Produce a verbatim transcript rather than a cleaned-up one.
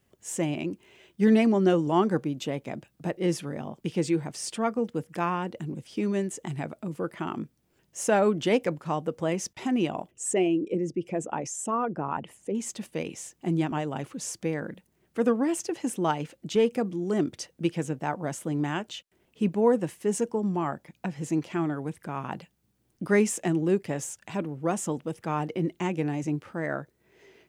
saying, "Your name will no longer be Jacob, but Israel, because you have struggled with God and with humans and have overcome." So Jacob called the place Peniel, saying, "It is because I saw God face to face, and yet my life was spared." For the rest of his life, Jacob limped because of that wrestling match. He bore the physical mark of his encounter with God. Grace and Lucas had wrestled with God in agonizing prayer.